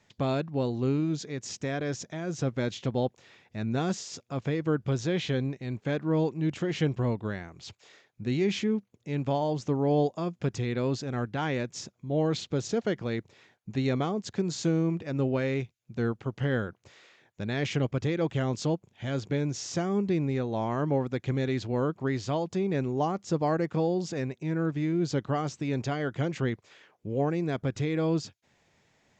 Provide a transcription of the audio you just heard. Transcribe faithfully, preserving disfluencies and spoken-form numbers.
Bud will lose its status as a vegetable and thus a favored position in federal nutrition programs. The issue involves the role of potatoes in our diets, more specifically, the amounts consumed and the way they're prepared. The National Potato Council has been sounding the alarm over the committee's work, resulting in lots of articles and interviews across the entire country warning that potatoes